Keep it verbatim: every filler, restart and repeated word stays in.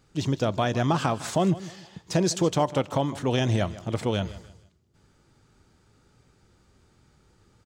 mit dabei, der Macher von tennistourtalk punkt com, Florian Heer. Hallo Florian.